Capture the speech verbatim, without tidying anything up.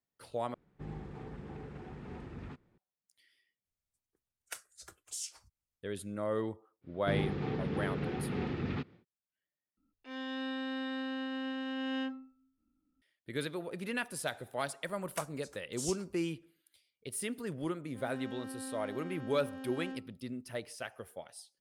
climb. There is no way around it. Because if, it, if you didn't have to sacrifice, everyone would fucking get there. It wouldn't be, it simply wouldn't be valuable in society. It wouldn't be worth doing if it didn't take sacrifice.